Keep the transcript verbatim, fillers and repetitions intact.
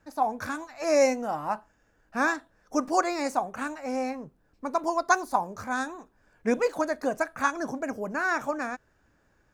สองครั้งเองเหรอฮะคุณพูดได้ไงสองครั้งเองมันต้องพูดว่าตั้งสองครั้งหรือไม่ควรจะเกิดสักครั้งหนึ่งคุณเป็นหัวหน้าเขานะ